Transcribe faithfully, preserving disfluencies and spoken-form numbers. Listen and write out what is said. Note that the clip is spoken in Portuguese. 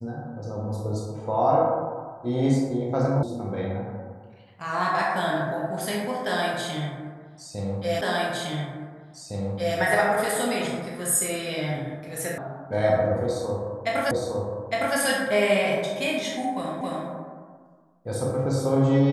né, fazendo algumas coisas por fora e e fazendo curso também, né. Ah, bacana, o concurso é importante. Sim. É importante. Sim. É, mas é para professor mesmo que você que você É, professor. É profe Professor. é professor, eh, de quê? Desculpa. Eu sou professor de